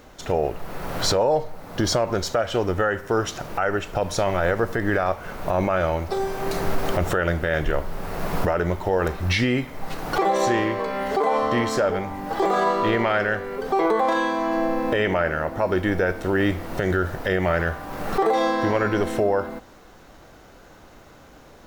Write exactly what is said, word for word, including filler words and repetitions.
told. So, do something special. The very first Irish pub song I ever figured out on my own on Frailing banjo. Roddy McCorley. G, C, D seven, E minor, A minor. I'll probably do that three finger A minor. If you want to do the four,